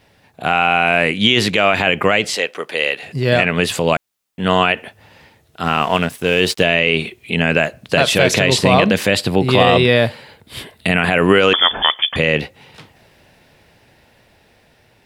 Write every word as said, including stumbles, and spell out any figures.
Uh, years ago, I had a great set prepared. Yeah. And it was for like night uh, on a Thursday, you know, that, that, that showcase thing club? At the festival club. Yeah, yeah. And I had a really prepared.